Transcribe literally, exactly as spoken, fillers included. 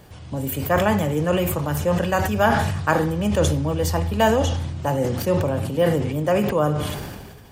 Modificarla añadiendo la información relativa a rendimientos de inmuebles alquilados, la deducción por alquiler de vivienda habitual